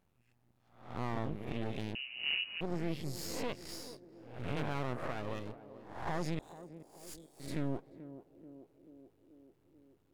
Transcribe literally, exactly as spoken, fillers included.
Um, and Civilization six came out on Friday, causing to